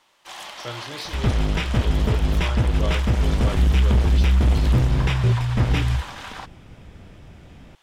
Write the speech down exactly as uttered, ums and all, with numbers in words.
Transmission is defined by